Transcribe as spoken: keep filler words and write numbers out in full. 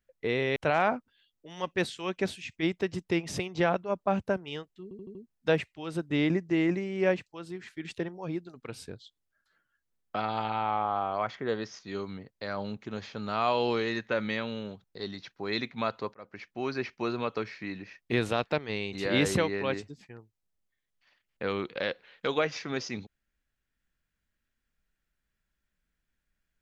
é entrar uma pessoa que é suspeita de ter incendiado o apartamento da esposa dele, dele e a esposa e os filhos terem morrido no processo. Ah, eu acho que deve ver esse filme. É um que no final ele também é um. Ele, tipo, ele que matou a própria esposa e a esposa matou os filhos. Exatamente. E Esse é aí o plot ele. do filme. Eu, é, eu gosto de filme assim,